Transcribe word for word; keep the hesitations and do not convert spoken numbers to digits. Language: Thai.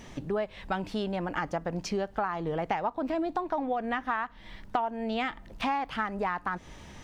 ด้วยบางทีเนี่ยมันอาจจะเป็นเชื้อกลายหรืออะไรแต่ว่าคนไข้ไม่ต้องกังวลนะคะตอนนี้แค่ทานยาตาม